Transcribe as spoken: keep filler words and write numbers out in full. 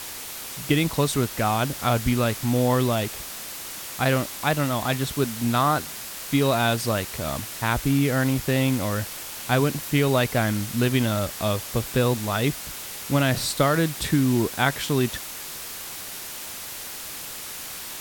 getting closer with God, I would be like more like, I don't, I don't know, I just would not feel as like um, happy or anything, or I wouldn't feel like I'm living a, a fulfilled life when I started to actually t-